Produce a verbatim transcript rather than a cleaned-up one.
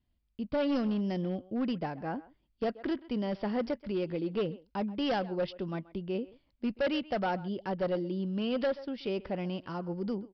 ಇಥೈಯೊನಿನ್ನನ್ನು ಊಡಿದಾಗ ಯಕೃತ್ತಿನ ಸಹಜ ಕ್ರಿಯೆಗಳಿಗೆ ಅಡ್ಡಿಯಾಗುವಷ್ಟು ಮಟ್ಟಿಗೆ ವಿಪರೀತವಾಗಿ ಅದರಲ್ಲಿ ಮೇದಸ್ಸು ಶೇಖರಣೆ ಆಗುವುದು